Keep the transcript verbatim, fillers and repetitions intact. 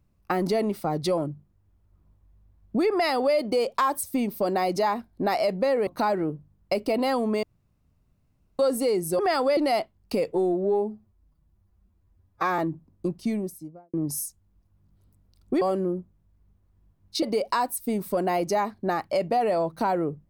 and Jennifer John. Women wey dey act film for Naija na Ebere Caro, Ekene Ume, Ngozi Ezo. Women wey Nneka Owo and Nkiru Sylvanus. Women dey act film for Naija na Ebere Caro,